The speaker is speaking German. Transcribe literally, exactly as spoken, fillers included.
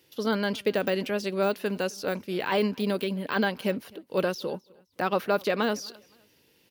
sondern später bei den Jurassic World Filmen, dass irgendwie ein Dino gegen den anderen kämpft oder so. Darauf läuft ja immer das